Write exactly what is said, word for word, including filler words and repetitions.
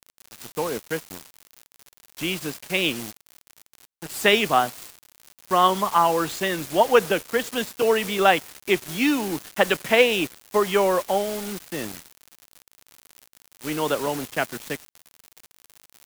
It's the story of Christmas. Jesus came to save us from our sins. What would the Christmas story be like if you had to pay for your own sins? We know that Romans chapter six